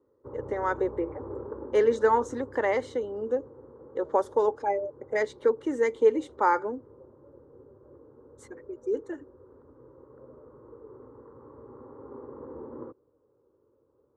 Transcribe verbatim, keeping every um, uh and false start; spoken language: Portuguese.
Eu tenho uma bebê. Eles dão auxílio creche ainda. Eu posso colocar a creche que eu quiser, que eles pagam. Você acredita?